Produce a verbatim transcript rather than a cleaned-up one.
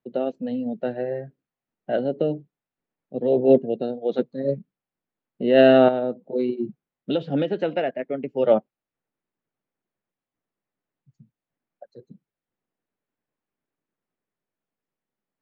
उदास नहीं होता है, ऐसा तो रोबोट होता हो सकता है, या कोई मतलब हमेशा चलता रहता है ट्वेंटी फोर आवर। अच्छा अच्छा।